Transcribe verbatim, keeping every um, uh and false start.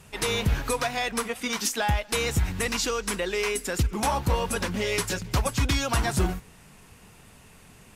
Go ahead, move your feet just like this. Then he showed me the latest. We walk over them haters. Now what you do, man, you so